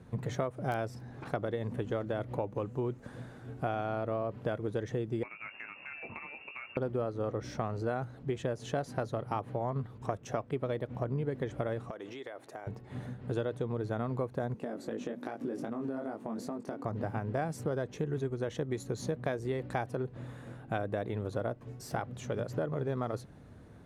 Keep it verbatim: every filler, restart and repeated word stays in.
انکشاف از خبر انفجار در کابل بود را در گزارش دیگر سال دو هزار و شانزده بیش از شصت هزار افغان قاچاقی و غیر قانونی به کشورهای خارجی رفتند. وزارت امور زنان گفتند که افزایش قتل زنان در افغانستان تکان دهنده است و در چهل روز گذشته بیست و سه قضیه قتل در این وزارت ثبت شده است. در مورد مراسم